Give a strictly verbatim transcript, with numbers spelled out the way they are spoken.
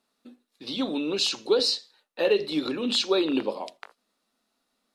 D yiwen n useggas ara d-yeglun s wayen nebɣa.